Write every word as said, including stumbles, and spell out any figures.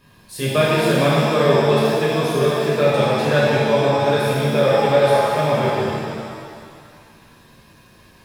ଶିବାଜୀ ସେମାନଙ୍କର ଉପସ୍ଥିତିକୁ ସୁରକ୍ଷିତ ଜଞ୍ଜିରା ଦ୍ୱୀପ ମଧ୍ୟରେ ସୀମିତ ରଖିବାରେ ସକ୍ଷମ ହୋଇଥିଲେ।